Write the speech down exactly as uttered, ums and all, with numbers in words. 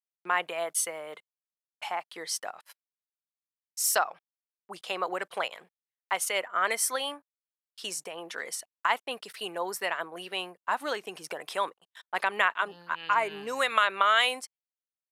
my dad said, pack your stuff. So we came up with a plan. I said, honestly, he's dangerous. I think if he knows that I'm leaving, I really think he's going to kill me. Like, I'm not, I'm, mm. I, I knew in my mind,